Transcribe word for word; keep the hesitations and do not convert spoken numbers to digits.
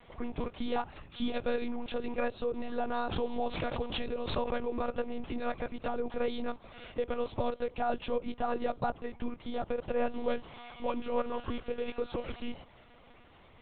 In Turchia, Kiev rinuncia all'ingresso nella NATO, Mosca concede lo stop ai bombardamenti nella capitale ucraina. E per lo sport calcio, Italia batte Turchia per tre a due. Buongiorno, qui Federico Sorti.